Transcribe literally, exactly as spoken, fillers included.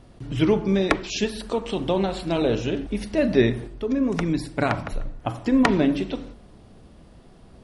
Zróbmy wszystko, co do nas należy i wtedy to my mówimy sprawca. A w tym momencie to